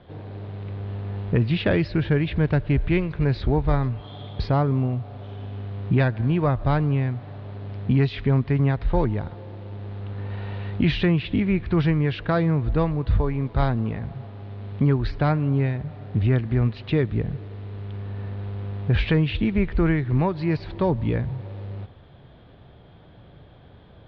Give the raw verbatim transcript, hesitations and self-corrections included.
Dzisiaj słyszeliśmy takie piękne słowa psalmu: jak miła, Panie, jest świątynia Twoja. I szczęśliwi, którzy mieszkają w domu Twoim, Panie, nieustannie wielbiąc Ciebie. Szczęśliwi, których moc jest w Tobie,